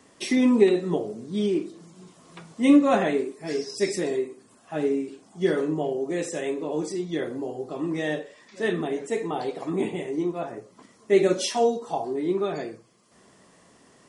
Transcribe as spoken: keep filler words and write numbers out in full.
穿嘅毛衣應該係係直情係羊毛嘅，成個好似羊毛咁嘅，即係唔係織埋咁嘅嘢，應該係比較粗獷嘅，應該係